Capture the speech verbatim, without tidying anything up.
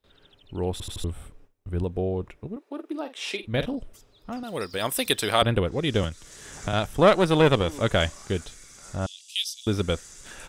raw sort of villa board. Would it be like sheet metal? I don't know what it'd be. I'm thinking too hard into it. What are you doing? Uh, flirt with Elizabeth. Okay, good. Uh, Elizabeth.